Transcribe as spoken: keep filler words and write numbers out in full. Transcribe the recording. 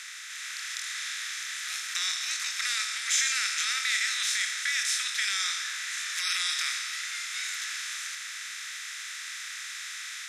Ukupna površina džamije iznosi petsto kvadrata.